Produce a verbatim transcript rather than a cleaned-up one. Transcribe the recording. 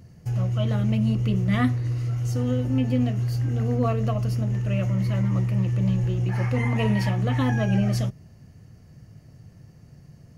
So, kailangan may ngipin na. So, medyo nag-worried ako, tapos nag-pray ako na sana magkangipin na yung baby ko. Pero magaling na siya ang lakad, magaling na siya